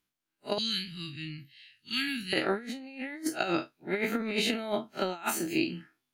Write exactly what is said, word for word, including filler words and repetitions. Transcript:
Oldenhoven, one of the originators of Reformational philosophy.